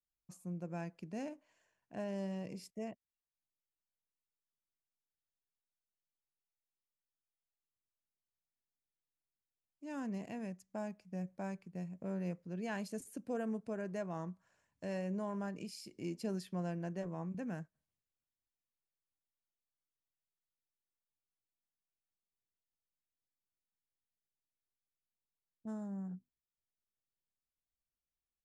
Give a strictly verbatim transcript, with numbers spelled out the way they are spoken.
aslında belki de. Ee, işte yani evet, belki de belki de öyle yapılır. Yani işte spora mupora devam, ee, normal iş e, çalışmalarına devam, değil mi? Ha,